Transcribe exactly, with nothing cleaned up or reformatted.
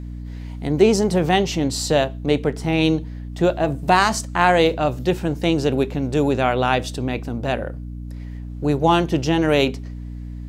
And these interventions uh, may pertain to a vast array of different things that we can do with our lives to make them better. We want to generate